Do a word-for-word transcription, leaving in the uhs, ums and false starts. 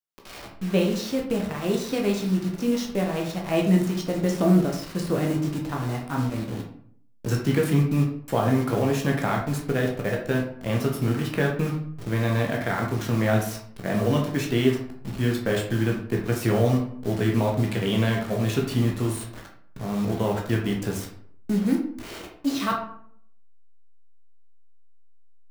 Welche Bereiche, welche medizinischen Bereiche eignen sich denn besonders für so eine digitale Anwendung? Also Tiger finden vor allem im chronischen Erkrankungsbereich breite Einsatzmöglichkeiten. Wenn eine Erkrankung schon mehr als drei Monate besteht, und hier als Beispiel wieder Depression oder eben auch Migräne, chronischer Tinnitus ähm, oder auch Diabetes. Mhm. Ich habe